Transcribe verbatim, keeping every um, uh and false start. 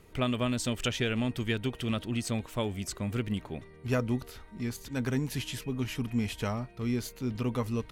planowane są w czasie remontu wiaduktu nad ulicą Chwałowicką w Rybniku. Wiadukt jest na granicy ścisłego Śródmieścia. To jest droga wlotowa